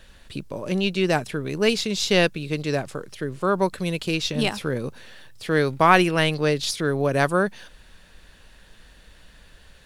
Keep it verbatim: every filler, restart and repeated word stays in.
people. And you do that through relationship. You can do that for through verbal communication, yeah. through through body language, through whatever.